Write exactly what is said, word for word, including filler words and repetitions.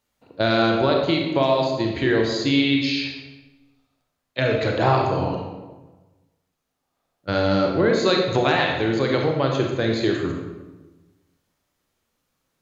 Uh, Bloodkeep falls to the Imperial Siege. El Cadavo. Uh, where's like Vlad? There's like a whole bunch of things here for